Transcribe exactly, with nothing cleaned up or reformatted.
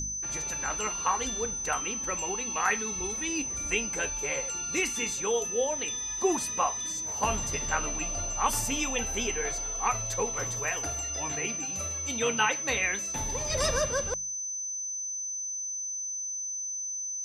Just another Hollywood dummy promoting my new movie? Think again. This is your warning. Goosebumps, Haunted Halloween. I'll see you in theaters October twelfth. Or maybe in your nightmares.